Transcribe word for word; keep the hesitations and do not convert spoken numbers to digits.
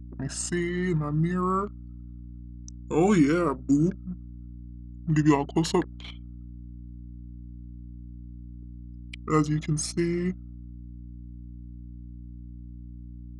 Let me see my mirror. Oh yeah, boo. Give you all a close up. As you can see,